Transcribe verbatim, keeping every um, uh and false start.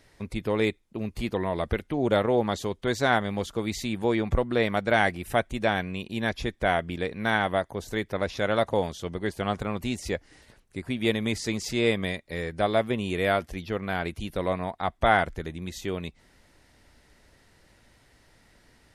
Un, titoletto, un titolo, no, l'apertura, Roma sotto esame, Moscovici, voi un problema, Draghi, fatti danni, inaccettabile, Nava costretto a lasciare la Consob. Questa è un'altra notizia che qui viene messa insieme eh, dall'Avvenire, altri giornali titolano a parte le dimissioni